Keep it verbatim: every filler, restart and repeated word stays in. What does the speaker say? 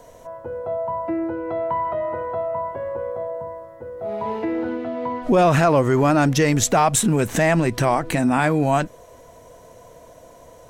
Well, hello everyone. I'm James Dobson with Family Talk, and I want